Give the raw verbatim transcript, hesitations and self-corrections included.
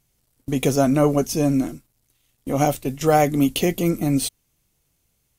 because I know what's in them. You'll have to drag me kicking and